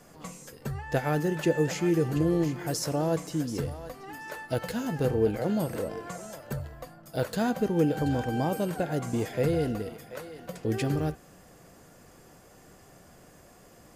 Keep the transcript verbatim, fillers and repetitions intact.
تعال ارجع وشيل هموم حسراتي. أكابر والعمر أكابر والعمر ما ظل بعد بحيل، وجمرات